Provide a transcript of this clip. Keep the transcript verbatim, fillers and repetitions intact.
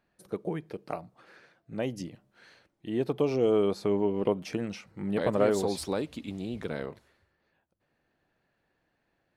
какой-то там. Найди. И это тоже своего рода челлендж. Мне Поэтому понравилось. Я в Souls-like и не играю.